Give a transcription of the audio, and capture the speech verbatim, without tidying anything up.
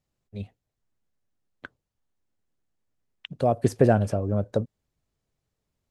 नहीं। तो आप किस पे जाना चाहोगे मतलब?